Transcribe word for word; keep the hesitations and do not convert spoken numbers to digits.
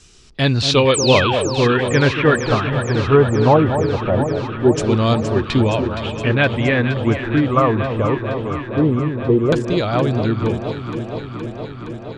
And so it was, for in a short time they heard the noise of the fight, which went on for two hours. And at the end, with three loud shouts or screams, they left the isle in their boat.